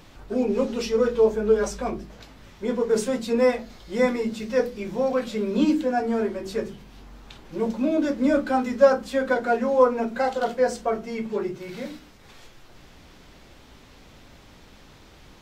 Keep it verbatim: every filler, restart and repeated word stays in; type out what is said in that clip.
Unë nuk dëshiroj të ofendoj askënd. Mirë po besoj që ne jemi qytet i vogël që njihena njëri me tjetrin. Nuk mundet një kandidat që ka kaluar në katër pesë parti politike